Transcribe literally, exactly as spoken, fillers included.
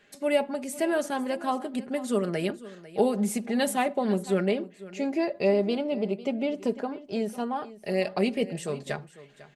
spor yapmak istemiyorsam bile kalkıp gitmek zorundayım. O disipline sahip olmak zorundayım. Çünkü e, benimle birlikte bir takım insana e, ayıp etmiş olacağım.